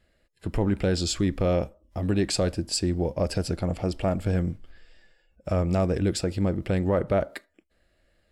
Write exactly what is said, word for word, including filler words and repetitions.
Could probably play as a sweeper. I'm really excited to see what Arteta kind of has planned for him. Um, now that it looks like he might be playing right back.